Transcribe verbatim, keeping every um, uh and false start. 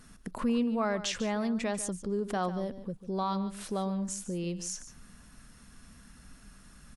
The queen wore a trailing dress of blue velvet with long flowing sleeves.